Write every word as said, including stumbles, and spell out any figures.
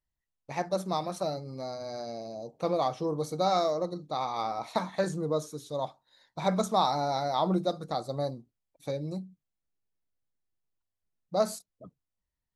بحب اسمع مثلا آه، تامر عاشور، بس ده راجل بتاع حزن بس الصراحه. بحب اسمع آه، عمرو دياب بتاع زمان، فاهمني؟ بس